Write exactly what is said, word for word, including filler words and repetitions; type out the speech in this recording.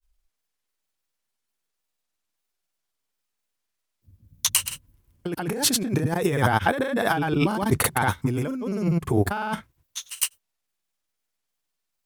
Algashin da'ira haɗe da alwatika mai launin toka.